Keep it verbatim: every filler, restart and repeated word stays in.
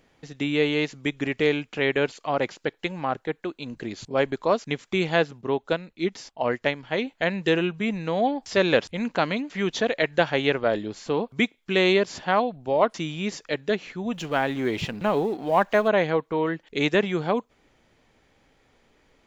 D I Is, big retail traders are expecting market to increase. Why? Because Nifty has broken its all-time high and there will be no sellers in coming future at the higher values. So big players have bought C Es at the huge valuation. Now whatever I have told, either you have